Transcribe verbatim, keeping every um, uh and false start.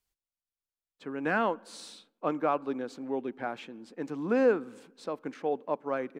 to renounce ungodliness and worldly passions, and to live self-controlled, upright,